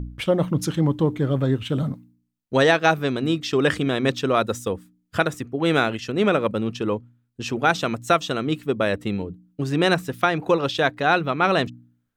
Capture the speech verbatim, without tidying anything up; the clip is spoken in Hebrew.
שאנחנו צריכים אותו כרב העיר שלנו. הוא היה רב ומנהיג שהולך עם האמת שלו עד הסוף. אחד הסיפורים הראשונים על הרבנות שלו, זה שהוא ראה שהמצב של המקווה בעייתי מאוד. הוא זימן אספה עם כל ראשי הקהל ואמר להם,